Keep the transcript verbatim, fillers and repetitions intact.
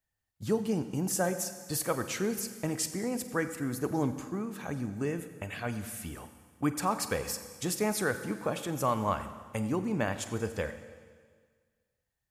You'll gain insights, discover truths, and experience breakthroughs that will improve how you live and how you feel. With Talkspace, just answer a few questions online, and you'll be matched with a therapist.